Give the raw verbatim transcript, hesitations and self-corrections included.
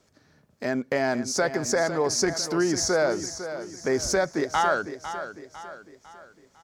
And, and, and Second Samuel six three says, they set the ark